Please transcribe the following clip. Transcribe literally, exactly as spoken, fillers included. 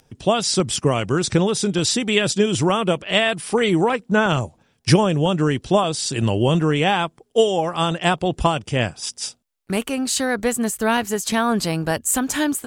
Plus subscribers can listen to C B S News Roundup ad-free right now. Join Wondery Plus in the Wondery app or on Apple Podcasts. Making sure a business thrives is challenging, but sometimes